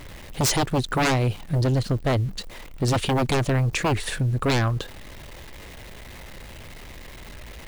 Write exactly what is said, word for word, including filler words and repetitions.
His head was grey and a little bent, as if he were gathering truth from the ground.